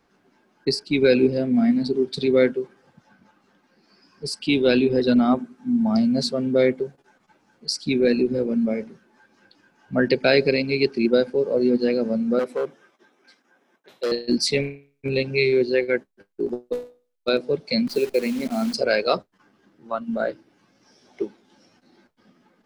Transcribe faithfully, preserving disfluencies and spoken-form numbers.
इसकी वैल्यू है minus root three by two, इसकी वैल्यू है जनाब माइनस वन बाई टू, इसकी वैल्यू है वन बाई टू। मल्टीप्लाई करेंगे ये थ्री बाई फोर और ये हो जाएगा वन बाई फोर। एलसीएम लेंगे ये हो जाएगा टू बाई फोर, कैंसिल करेंगे आंसर आएगा वन बाई टू।